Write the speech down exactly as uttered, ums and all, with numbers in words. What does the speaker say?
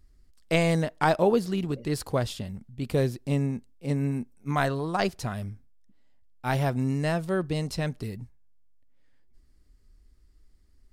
And I always lead with this question because in in my lifetime, I have never been tempted